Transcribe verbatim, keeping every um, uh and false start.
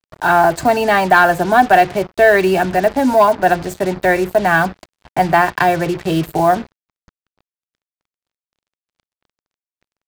uh, twenty-nine dollars a month, but I paid thirty dollars. I'm going to pay more, but I'm just putting thirty dollars for now. And that I already paid for.